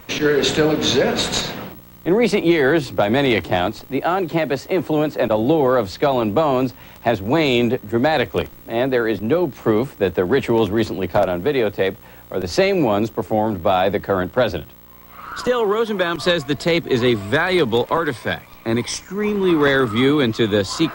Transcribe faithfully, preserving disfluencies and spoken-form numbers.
Sure, it still exists. In recent years, by many accounts, the on-campus influence and allure of Skull and Bones has waned dramatically, and there is no proof that the rituals recently caught on videotape are the same ones performed by the current president. Still, Rosenbaum says the tape is a valuable artifact, an extremely rare view into the secret